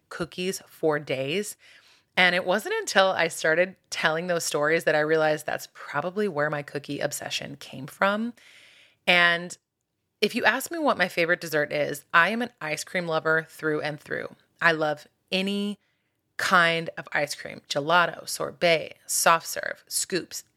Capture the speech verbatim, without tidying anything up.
cookies for days. And it wasn't until I started telling those stories that I realized that's probably where my cookie obsession came from. And if you ask me what my favorite dessert is, I am an ice cream lover through and through. I love any kind of ice cream, gelato, sorbet, soft serve, scoops,